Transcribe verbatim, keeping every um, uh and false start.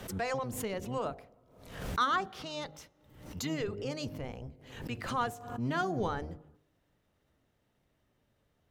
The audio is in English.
Balaam says, look, I can't do anything because no one